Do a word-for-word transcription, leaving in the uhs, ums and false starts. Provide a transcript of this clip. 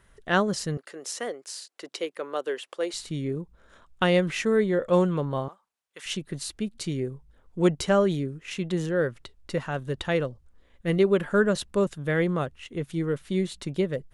Allison consents to take a mother's place to you. I am sure your own mamma, if she could speak to you, would tell you she deserved to have the title, and it would hurt us both very much if you refused to give it.